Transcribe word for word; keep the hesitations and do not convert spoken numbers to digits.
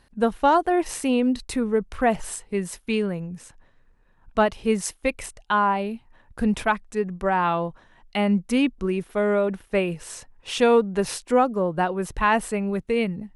The father seemed to repress his feelings, but his fixed eye, contracted brow, and deeply furrowed face showed the struggle that was passing within.